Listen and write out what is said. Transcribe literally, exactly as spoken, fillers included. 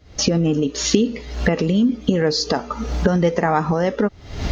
en Leipzig, Berlín y Rostock, donde trabajó de profesor